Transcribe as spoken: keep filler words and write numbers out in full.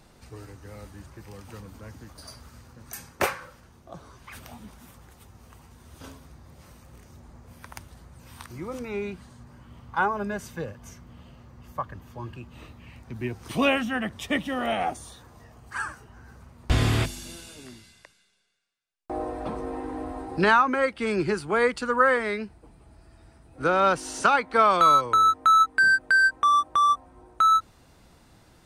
Swear to God, these people are gonna back me. You and me, Island of Misfits. You fucking flunky. It'd be a pleasure to kick your ass. Now making his way to the ring, the Psycho.